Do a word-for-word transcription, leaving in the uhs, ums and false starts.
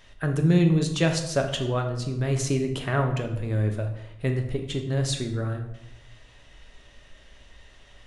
And the moon was just such a one as you may see the cow jumping over in the pictured nursery rhyme.